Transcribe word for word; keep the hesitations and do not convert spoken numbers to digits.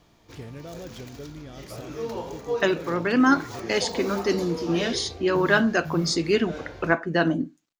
El problema és que no tenen diners i hauran d'aconseguir-ho ràpidament.